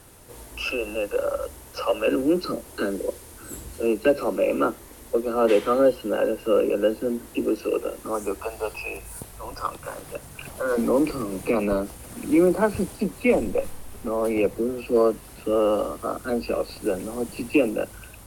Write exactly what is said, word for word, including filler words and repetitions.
去那个草莓农场干过，所以摘草莓嘛。我跟浩德刚开始来的时候也人生地不熟的，然后就跟着去农场干一下。呃，农场干呢，因为它是自建的，然后也不是说说啊按小时的，然后自建的，